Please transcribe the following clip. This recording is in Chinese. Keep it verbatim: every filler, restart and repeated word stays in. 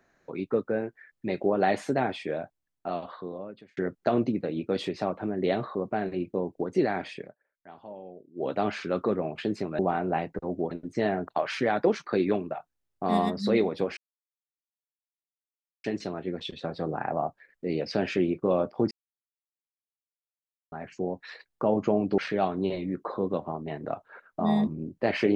有一个跟美国莱斯大学呃和就是当地的一个学校，他们联合办了一个国际大学。然后我当时的各种申请文完来德国文件考试啊都是可以用的啊、呃嗯，所以我就申请了这个学校就来了，也算是一个偷来说，高中都是要念预科各方面的，嗯，嗯但是